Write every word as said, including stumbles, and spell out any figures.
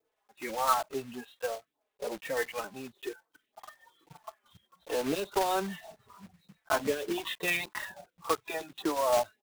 if you want, and just uh, it'll charge when it needs to. And this one, I've got each tank hooked into a